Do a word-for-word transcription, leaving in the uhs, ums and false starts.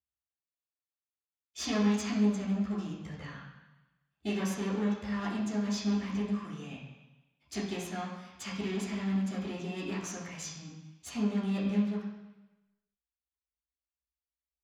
시험을 참는 자는 복이 있도다. 이것을 옳다 인정하심을 받은 후에 주께서 자기를 사랑하는 자들에게 약속하신 생명의 면류관